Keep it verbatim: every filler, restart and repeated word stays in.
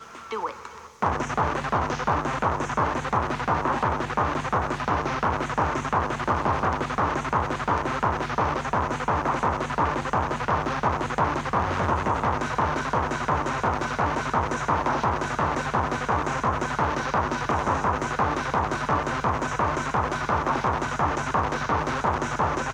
Do it.